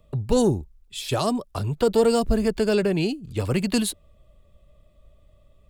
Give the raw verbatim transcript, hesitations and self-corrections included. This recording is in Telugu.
అబ్బో! శ్యామ్ అంత త్వరగా పరిగెత్తగలడని ఎవరికి తెలుసు?